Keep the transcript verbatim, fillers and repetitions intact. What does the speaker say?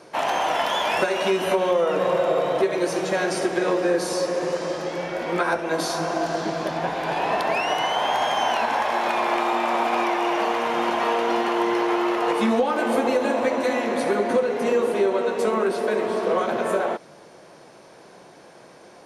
Thank you for giving us a chance to build this madness. If you want it for the Olympic Games, we'll cut a deal for you when the tour is finished. All right, that's that.